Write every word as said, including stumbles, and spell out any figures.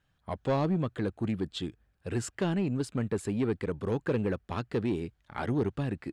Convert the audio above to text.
அப்பாவி மக்கள குறிவச்சு ரிஸ்கான இன்வெஸ்ட்மெண்ட்ட செய்ய வைக்கிற புரோக்கருங்கள பாக்கவே அருவருப்பா இருக்கு.